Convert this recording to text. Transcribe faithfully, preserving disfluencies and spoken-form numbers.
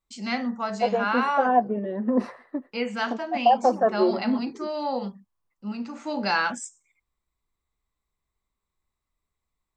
né, não pode A gente errar. sabe, né. Não dá Exatamente. pra Então saber. é muito muito fugaz.